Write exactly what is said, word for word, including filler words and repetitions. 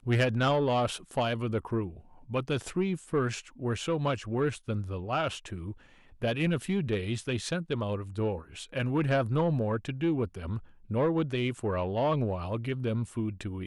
We had now lost five of the crew, but the three first were so much worse than the last two that in a few days they sent them out of doors, and would have no more to do with them, nor would they for a long while give them food to eat.